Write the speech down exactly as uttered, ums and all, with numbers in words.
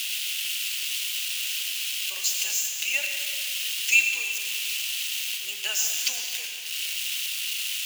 Просто Сбер, ты был недоступен.